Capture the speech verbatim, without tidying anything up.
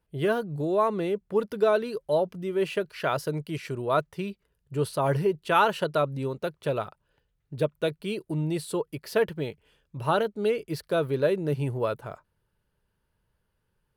यह गोवा में पुर्तगाली औपनिवेशिक शासन की शुरुआत थी, जो साढ़े चार शताब्दियों तक चला, जब तक कि उन्नीस सौ इकसठ में भारत में इसका विलय नहीं हुआ था।